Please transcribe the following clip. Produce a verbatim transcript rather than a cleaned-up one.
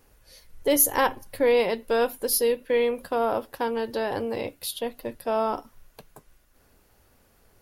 This Act created both the Supreme Court of Canada and the Exchequer Court.